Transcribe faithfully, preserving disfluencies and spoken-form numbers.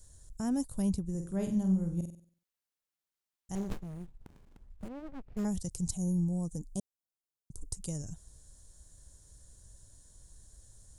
I am acquainted with a great number of young and a character containing more than eight put together.